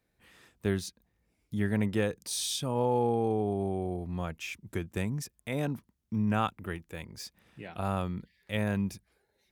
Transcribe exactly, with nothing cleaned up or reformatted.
There's, you're going to get so much good things and not great things. Yeah. Um, and